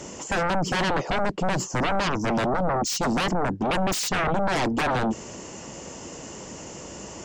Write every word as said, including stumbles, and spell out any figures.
Ffehmen kra lḥun akken ad frun iɣeḍlanen n usider mebla ma ssaɣlen iɛeggalen.